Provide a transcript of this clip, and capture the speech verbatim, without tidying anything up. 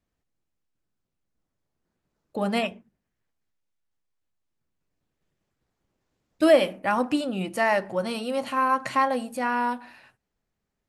国内。对，然后 B 女在国内，因为她开了一家